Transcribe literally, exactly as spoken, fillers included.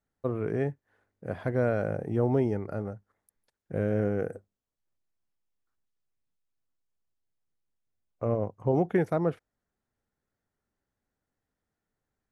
ايه حاجة يوميا انا. اه آه، هو ممكن يتعمل